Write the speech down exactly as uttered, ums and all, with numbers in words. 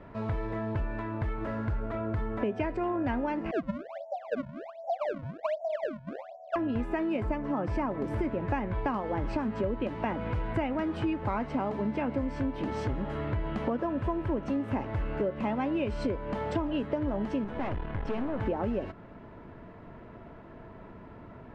北加州南湾将于三月三号下午四点半到晚上九点半，在湾区华侨文教中心举行。活动丰富精彩，有台湾夜市、创意灯笼竞赛、节目表演。